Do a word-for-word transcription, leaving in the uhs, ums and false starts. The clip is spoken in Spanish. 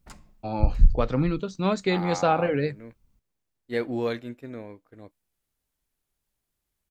Oh, cuatro minutos. No, es que el mío estaba Ah, re breve. bueno. ¿Y hubo alguien que no, que no